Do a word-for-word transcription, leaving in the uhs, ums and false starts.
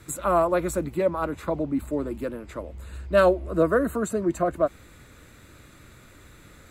uh, like I said, to get them out of trouble before they get into trouble. Now, the very first thing we talked about